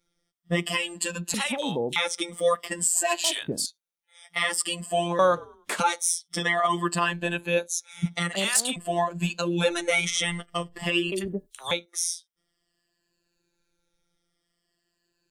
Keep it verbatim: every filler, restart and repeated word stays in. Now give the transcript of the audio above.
They came to the table asking for concessions, asking for cuts to their overtime benefits, and asking for the elimination of paid breaks.